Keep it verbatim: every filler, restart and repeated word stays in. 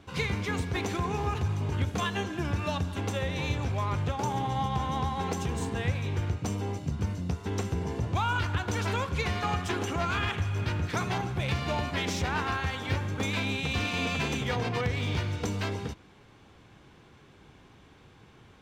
Can't just be cool. You find a new love today. Why don't you stay? Well, I'm just talking, don't you cry. Come on, babe, don't be shy. You'll be your way.